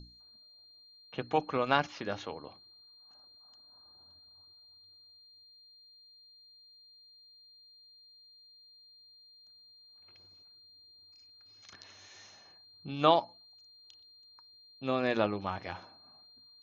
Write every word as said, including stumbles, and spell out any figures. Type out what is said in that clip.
Che può clonarsi da solo. No, non è la lumaca.